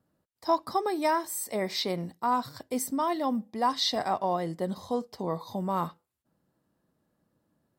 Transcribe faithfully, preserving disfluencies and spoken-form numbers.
Tá cuma gheas ar sin ach is maith liom blaise a fháil den chultúr chomh maith.